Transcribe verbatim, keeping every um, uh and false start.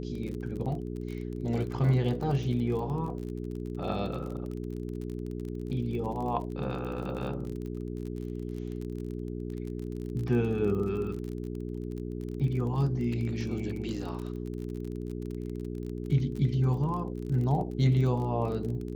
qui est plus grand. Dans le premier étage, il y aura, euh, il y aura euh, de, il y aura des quelque chose de bizarre. Il, il y aura, non, il y aura